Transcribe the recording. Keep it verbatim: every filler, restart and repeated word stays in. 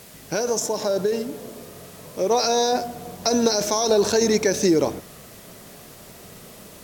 هذا الصحابي رأى أن أفعال الخير كثيرة،